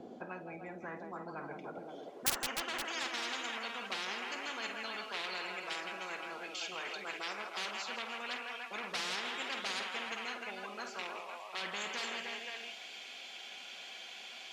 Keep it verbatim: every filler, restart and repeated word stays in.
കാരണം ഗ്രീവിയൻസ് ആയിട്ട് വന്ന് കണ്ടിട്ടുള്ളത്. വരുന്ന ഒരു കോൾ അല്ലെങ്കിൽ ബാങ്കിന് വരുന്ന ഒരു ഇഷ്യൂ ആയിട്ട് അല്ലാതെ ആവശ്യം പറഞ്ഞ പോലെ ഒരു ബാങ്കിന്റെ ബാക്ക് എൻഡിൽ നിന്ന് പോകുന്ന ഡേറ്റ